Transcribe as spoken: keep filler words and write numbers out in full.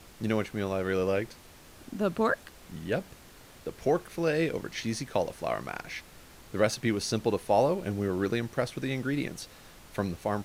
You know which meal I really liked? The pork? Yep. The pork fillet over cheesy cauliflower mash. The recipe was simple to follow, and we were really impressed with the ingredients. From the farm